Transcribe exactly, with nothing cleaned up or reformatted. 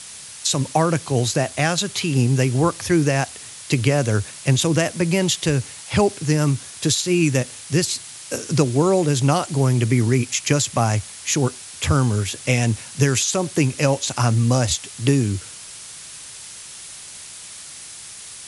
some articles that as a team, they work through that together. And so that begins to help them to see that this, uh, the world is not going to be reached just by short-termers, and there's something else I must do.